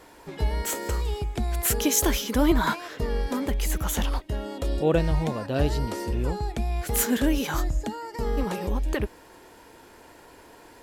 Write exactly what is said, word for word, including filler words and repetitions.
つ月下ひどいな。なんで気づかせるの？俺の方が大事にするよ。ずるいよ、今弱ってる。